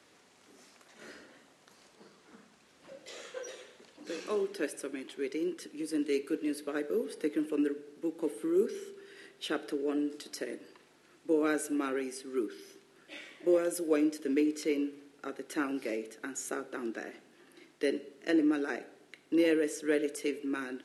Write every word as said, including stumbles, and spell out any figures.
The Old Testament reading using the Good News Bible, taken from the book of Ruth, chapter one to ten. Boaz marries Ruth. Boaz went to the meeting at the town gate and sat down there. Then Elimelech, nearest relative man